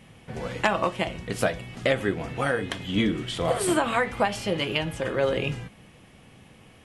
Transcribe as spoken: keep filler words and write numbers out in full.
boy. Oh, okay. It's like, everyone, why are you so awesome? This is a hard question to answer, really.